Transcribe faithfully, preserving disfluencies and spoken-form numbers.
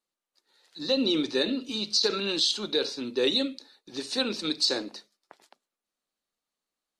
Llan yimdanen i yettamnen s tudert n dayem deffir n tmettant.